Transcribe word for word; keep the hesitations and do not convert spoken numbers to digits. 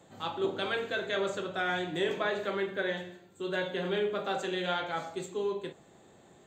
आप लोग कमेंट करके अवश्य बताएं, नेम वाइज कमेंट करें, सो दैट कि हमें भी पता चलेगा कि आप किसको